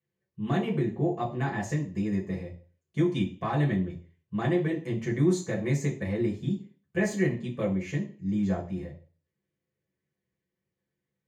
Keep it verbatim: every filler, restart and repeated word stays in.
Money bill को अपना accent दे देते हैं, क्योंकि पार्लियामेंट में मनी बिल इंट्रोड्यूस करने से पहले ही प्रेसिडेंट की परमिशन ली जाती है।